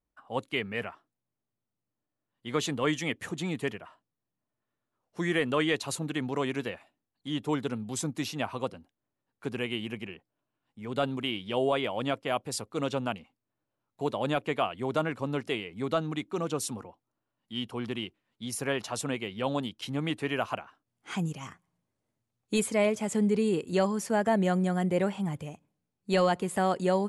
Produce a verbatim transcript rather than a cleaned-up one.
어깨에 매라. 이것이 너희 중에 표징이 되리라. 후일에 너희의 자손들이 물어 이르되 이 돌들은 무슨 뜻이냐 하거든 그들에게 이르기를 요단물이 여호와의 언약궤 앞에서 끊어졌나니 곧 언약궤가 요단을 건널 때에 요단물이 끊어졌으므로 이 돌들이 이스라엘 자손에게 영원히 기념이 되리라 하라 하니라. 이스라엘 자손들이 여호수아가 명령한 대로 행하되 여호와께서 여호수아